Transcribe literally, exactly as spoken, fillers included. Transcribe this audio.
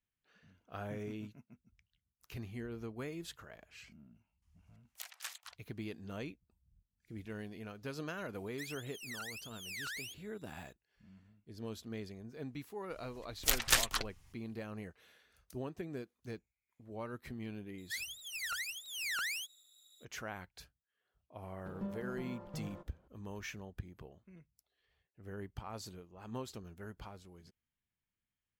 I can hear the waves crash. Mm-hmm. It could be at night. It could be during, the, you know, it doesn't matter. The waves are hitting all the time. And just to hear that mm-hmm. is the most amazing. And, and before I, I started talking, like being down here, the one thing that, that water communities attract are very deep, emotional people. Mm. Very positive. Most of them in very positive ways.